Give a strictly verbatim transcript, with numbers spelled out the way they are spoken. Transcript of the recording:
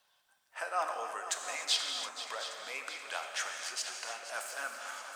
Head on over to mainstream with brett maybe dot transistor dot f m